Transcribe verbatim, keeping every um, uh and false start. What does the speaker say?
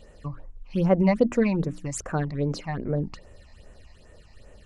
He had never dreamed of this kind of enchantment.